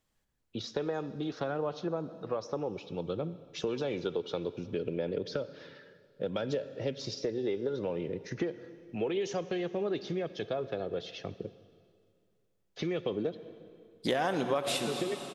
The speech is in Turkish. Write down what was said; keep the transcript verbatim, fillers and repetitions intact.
İstemeyen bir Fenerbahçeli ben rastlamamıştım o dönem. İşte o yüzden yüzde doksan dokuz diyorum yani. Yoksa e, bence hepsi istedi diyebiliriz Mourinho'yu. Çünkü Mourinho şampiyon yapamadı. Kim yapacak abi Fenerbahçe şampiyon? Kim yapabilir? Yani bak şimdi.